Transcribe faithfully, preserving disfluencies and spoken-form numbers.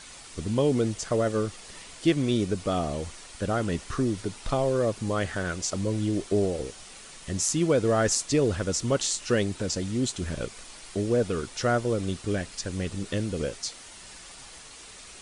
For the moment, however, give me the bow, that I may prove the power of my hands among you all, and see whether I still have as much strength as I used to have, or whether travel and neglect have made an end of it."